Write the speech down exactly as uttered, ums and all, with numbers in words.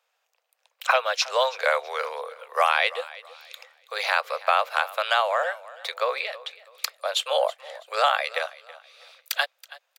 How much longer we'll ride? We have about half an hour to go yet. Once more, glide.